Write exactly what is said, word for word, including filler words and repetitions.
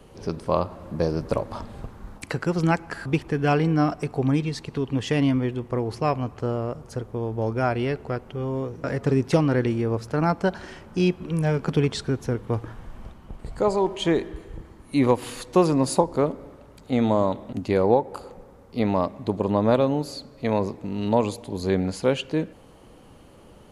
Затова бе за тропа. Какъв знак бихте дали на екуменическите отношения между православната църква в България, която е традиционна религия в страната, и католическата църква? Бих казал, че и в тази насока има диалог, има добронамереност, има множество взаимни срещи.